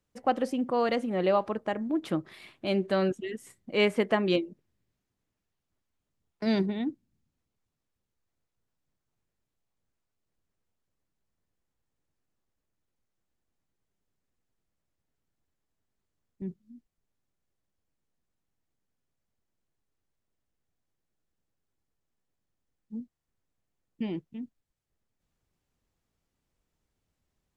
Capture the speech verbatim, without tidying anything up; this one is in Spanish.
cuatro o cinco horas y no le va a aportar mucho. Entonces, ese también. Ujú. Ujú. Ujú.